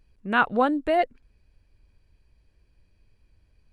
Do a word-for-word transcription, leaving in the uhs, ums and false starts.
Not one bit?